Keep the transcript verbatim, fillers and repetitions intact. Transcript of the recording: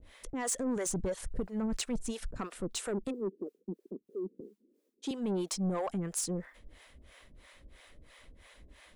As Elizabeth could not receive comfort from any such expectation, she made no answer.